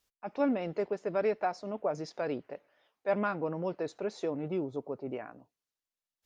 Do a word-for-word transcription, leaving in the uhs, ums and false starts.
Attualmente queste varietà sono quasi sparite, permangono molte espressioni di uso quotidiano.